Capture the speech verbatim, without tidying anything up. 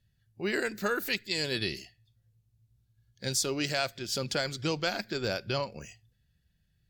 We are in perfect unity. And so we have to sometimes go back to that, don't we?